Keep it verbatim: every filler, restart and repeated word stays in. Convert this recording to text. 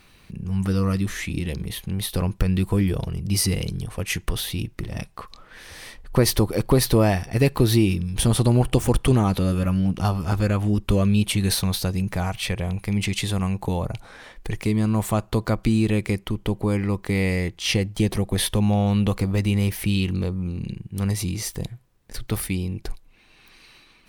non vedo l'ora di uscire, mi, mi sto rompendo i coglioni, disegno, faccio il possibile, ecco. Questo, e questo è, ed è così. Sono stato molto fortunato ad aver, amu, aver avuto amici che sono stati in carcere, anche amici che ci sono ancora, perché mi hanno fatto capire che tutto quello che c'è dietro questo mondo che vedi nei film non esiste, è tutto finto.